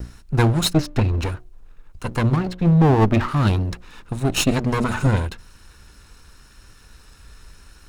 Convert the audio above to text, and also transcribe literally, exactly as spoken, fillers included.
There was this danger, that there might be more behind of which she had never heard.